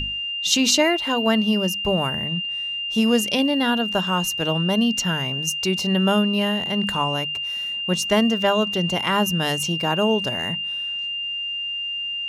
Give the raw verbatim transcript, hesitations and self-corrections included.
She shared how when he was born, he was in and out of the hospital many times due to pneumonia and colic, which then developed into asthma as he got older.